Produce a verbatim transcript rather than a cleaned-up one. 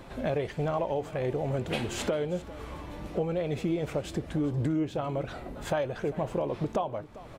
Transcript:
en regionale overheden om hen te ondersteunen om hun energieinfrastructuur duurzamer, veiliger, maar vooral ook betaalbaar